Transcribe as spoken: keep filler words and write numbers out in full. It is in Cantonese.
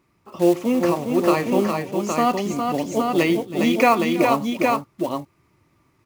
號風球好大風，大風沙田黃屋里，依家依家依家橫。